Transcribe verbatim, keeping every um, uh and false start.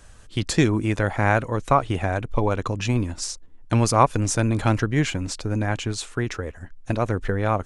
He too either had or thought he had poetical genius, and was often sending contributions to the Natchez Free Trader and other periodicals.